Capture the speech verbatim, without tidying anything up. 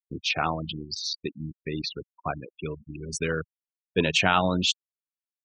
the challenges that you face with Climate Field View? Has there been a challenge